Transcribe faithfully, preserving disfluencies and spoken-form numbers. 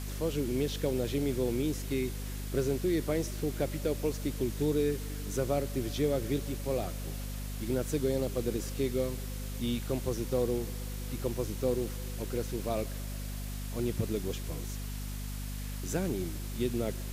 Tworzył i mieszkał na ziemi wołomińskiej, prezentuje Państwu kapitał polskiej kultury zawarty w dziełach wielkich Polaków, Ignacego Jana Paderewskiego i kompozytorów, i kompozytorów okresu walk o niepodległość Polski. Zanim jednak